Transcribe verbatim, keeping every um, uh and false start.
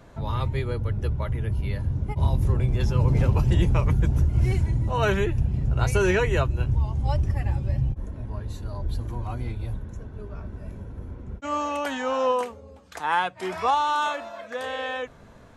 वहाँ पे भाई बर्थडे पार्टी रखी है, ऑफ रोडिंग जैसा हो गया भाई यहाँ पे तो। और फिर रास्ता देखा क्या आपने? बहुत खराब है भाई साहब। सब लोग आ गए क्या? सब लोग आ गए। Happy birthday